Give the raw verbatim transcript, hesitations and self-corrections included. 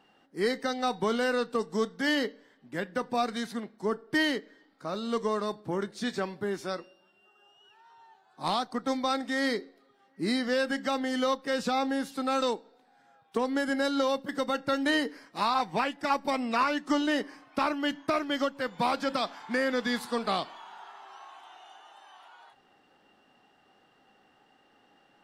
ఏకంగా బొలేరోతో గుద్ది గెడ్డపారు తీసుకుని కొట్టి కళ్ళు కూడా పొడిచి చంపేశారు. ఆ కుటుంబానికి ఈ వేదికగా మీ లోకేష్ హామీ ఇస్తున్నాడు, తొమ్మిది నెలలు ఓపిక పట్టండి, ఆ వైకాపా నాయకుల్ని తరిమి తరిమి కొట్టే బాధ్యత నేను తీసుకుంటా.